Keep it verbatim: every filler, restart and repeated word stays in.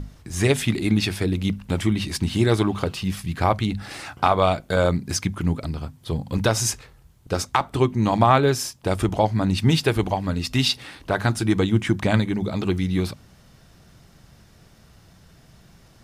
sehr viel ähnliche Fälle gibt. Natürlich ist nicht jeder so lukrativ wie Kapi, aber ähm, es gibt genug andere. So. Und das ist das Abdrücken Normales. Dafür braucht man nicht mich, dafür braucht man nicht dich. Da kannst du dir bei YouTube gerne genug andere Videos